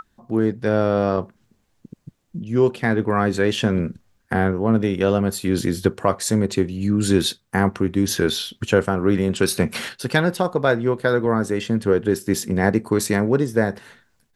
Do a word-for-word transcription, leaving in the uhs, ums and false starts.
with uh, U O categorization, and one of the elements used is the proximity of users and producers, which I found really interesting. So can I talk about U O categorization to address this inadequacy, and what is that